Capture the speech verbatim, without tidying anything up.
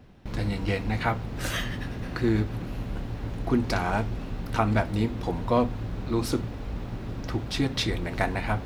ใจเย็นๆนะครับคือคุณจ๋าทำแบบนี้ผมก็รู้สึกถูกเชือดเฉือนเหมือนกันนะครับ